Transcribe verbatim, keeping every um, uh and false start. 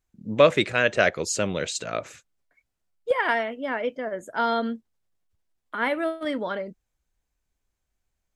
Buffy kind of tackles similar stuff. Yeah, yeah, it does. Um, I really wanted